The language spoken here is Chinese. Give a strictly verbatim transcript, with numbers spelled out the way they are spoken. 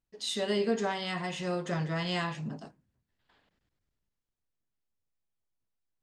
学的一个专业，还是有转专业啊什么的？